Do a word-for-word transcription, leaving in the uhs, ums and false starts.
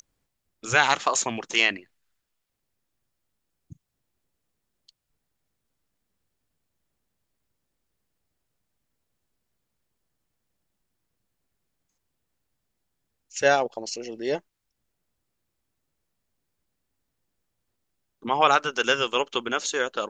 ازاي عارفه اصلا مورتياني؟ ساعة و15 دقيقة. ما هو العدد الذي ضربته بنفسه يعطي